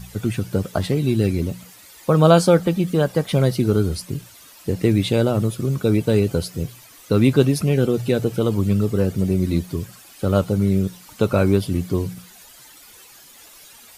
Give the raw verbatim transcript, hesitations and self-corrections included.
हटू शकतात अशाही लिहिल्या गेल्या. पण मला असं वाटतं की त्या त्या क्षणाची गरज असते, त्या त्या विषयाला अनुसरून कविता येत असते. कवी कधीच नाही ठरवत की आता चला भुजंग प्रयातमध्ये मी लिहितो, चला आता मी फक्त काव्यच लिहितो.